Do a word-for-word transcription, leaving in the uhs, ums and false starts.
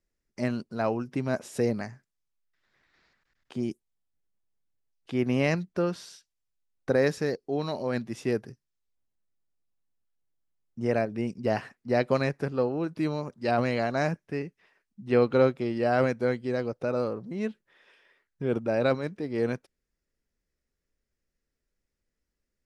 en la última cena. Qui- quinientos trece, uno o veintisiete. Geraldine, ya, ya con esto es lo último, ya me ganaste. Yo creo que ya me tengo que ir a acostar a dormir. Verdaderamente que yo no